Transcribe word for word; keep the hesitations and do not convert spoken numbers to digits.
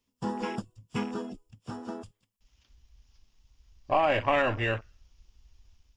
Hi, Hiram here.